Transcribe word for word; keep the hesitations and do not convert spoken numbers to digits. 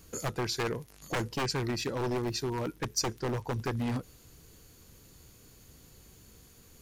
a tercero cualquier servicio audiovisual excepto los contenidos